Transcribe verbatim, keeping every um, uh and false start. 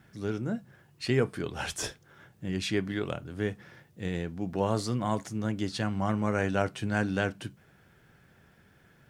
hayatlarını şey yapıyorlardı, yaşayabiliyorlardı ve e, bu boğazın altından geçen Marmaraylar, tüneller, tüp